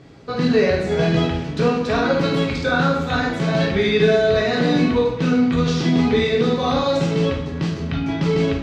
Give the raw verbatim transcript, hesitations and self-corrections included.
Die Lehrzeit, total verzichter Freizeit, wieder lernen, gucken, kuschen, wie du warst.